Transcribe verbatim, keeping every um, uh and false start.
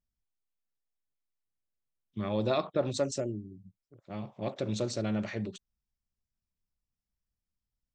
ما هو ده اكتر مسلسل. اه هو اكتر مسلسل انا بحبه.